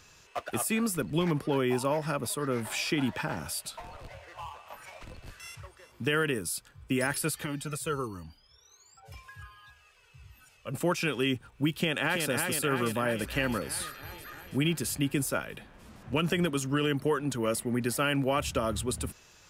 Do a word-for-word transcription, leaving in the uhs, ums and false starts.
It seems that Bloom employees all have a sort of shady past. There it is, the access code to the server room. Unfortunately, we can't access the server via the cameras. We need to sneak inside. One thing that was really important to us when we designed Watch Dogs was to